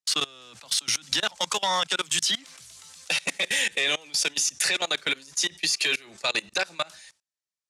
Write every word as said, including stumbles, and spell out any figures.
ce, par ce jeu de guerre. Encore un Call of Duty? Et non, nous sommes ici très loin d'un Call of Duty puisque je vais vous parler d'Arma.